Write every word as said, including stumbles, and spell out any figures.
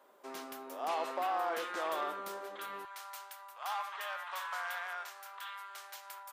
I'll buy a gun.